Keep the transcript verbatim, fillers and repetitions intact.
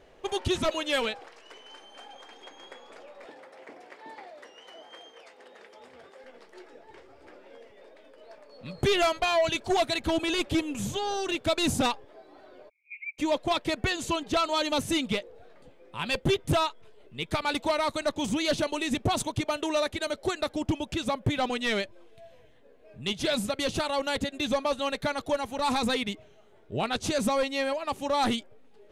tumbukiza mwenyewe. Mpira ambao ulikuwa katika umiliki mzuri kabisa kiwa kwake Benson January Masinge. Amepita ni kama alikuwa anataka kwenda kuzuia shambulizi Pasco Kibandula, lakini amekwenda kutumbukiza mpira mwenyewe. Ni jezi za Biashara United ndizo ambazo zinaonekana kuwa na furaha zaidi. Wanacheza wenyewe, wanafurahi.